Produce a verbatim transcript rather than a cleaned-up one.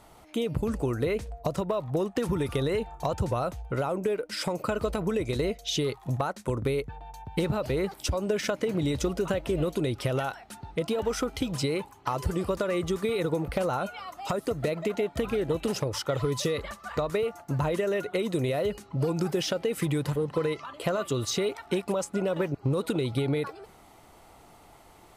কে ভুল করলে অথবা বলতে ভুলে গেলে অথবা রাউন্ডের সংখ্যার কথা ভুলে গেলে সে বাদ পড়বে। এভাবে ছন্দের সাথে মিলিয়ে চলতে থাকে নতুন এই খেলা। এটি অবশ্য ঠিক যে আধুনিকতার এই যুগে এরকম খেলা হয়তো ব্যাকডেটের থেকে নতুন সংস্কার হয়েছে, তবে ভাইরালের এই দুনিয়ায় বন্ধুদের সাথে ভিডিও ধারণ করে খেলা চলছে এক মাসনি নামের নতুন এই গেমের।